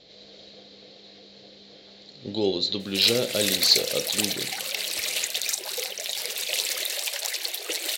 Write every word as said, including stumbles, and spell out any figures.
Голос дубляжа Алиса от Люби.